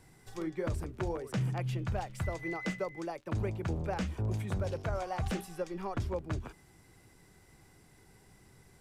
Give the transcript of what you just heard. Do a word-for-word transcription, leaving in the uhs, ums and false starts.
For you girls and boys, action packed, starving out is double act, unbreakable back, confused by the parallax, M Cs having heart trouble.